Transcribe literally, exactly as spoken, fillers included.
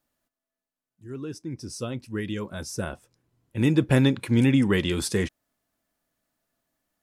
You're listening to Psyched Radio S F, an independent community radio station.